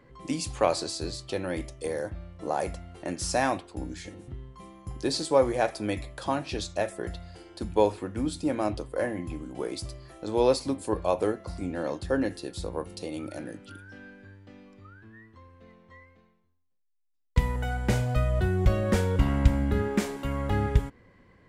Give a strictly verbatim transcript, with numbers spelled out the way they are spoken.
These processes generate air, light, and sound pollution. This is why we have to make a conscious effort to both reduce the amount of energy we waste, as well as look for other, cleaner alternatives of obtaining energy.